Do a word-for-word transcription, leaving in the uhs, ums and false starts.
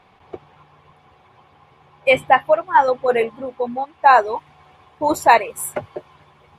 Está formado por el grupo montado "Húsares".